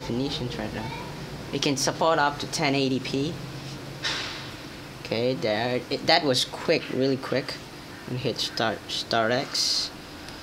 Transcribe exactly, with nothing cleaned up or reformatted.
definitions right now. It can support up to ten eighty p. Okay, there. It, that was quick, really quick. And hit start start X.